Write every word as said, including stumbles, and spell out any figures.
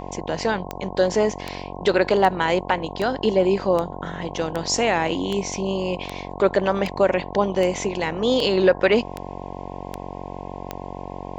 situación. Entonces yo creo que la madre paniqueó y le dijo, ay, yo no sé, ahí sí creo que no me corresponde decirle a mí. Y lo peor es